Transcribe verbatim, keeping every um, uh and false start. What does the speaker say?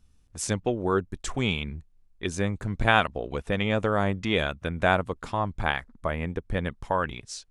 A simple word between is incompatible with any other idea than that of a compact by independent parties.